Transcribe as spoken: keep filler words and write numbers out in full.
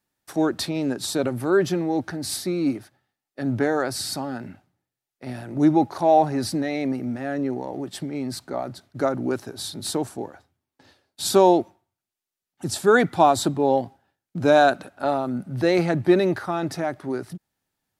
fourteen that said, a virgin will conceive and bear a son, and we will call his name Emmanuel, which means God's, God with us, and so forth. So it's very possible that um, they had been in contact with